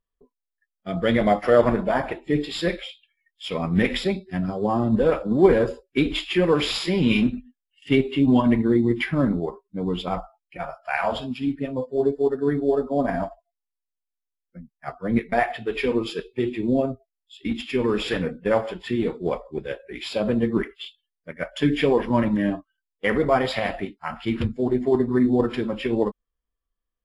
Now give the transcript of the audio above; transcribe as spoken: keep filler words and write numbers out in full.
I'm bringing my twelve hundred back at fifty-six. So I'm mixing, and I wound up with each chiller seeing fifty-one degree return water. In other words, I've got one thousand G P M of forty-four degree water going out. I bring it back to the chillers at fifty-one. So each chiller is sending a delta T of what would that be? seven degrees. I've got two chillers running now. Everybody's happy. I'm keeping forty-four degree water to my chiller water.